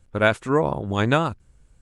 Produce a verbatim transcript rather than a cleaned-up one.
But after all, why not?